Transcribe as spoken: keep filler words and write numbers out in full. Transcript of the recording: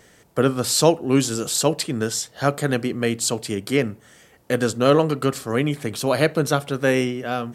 But if the salt loses its saltiness, how can it be made salty again? It is no longer good for anything. So what happens after they um,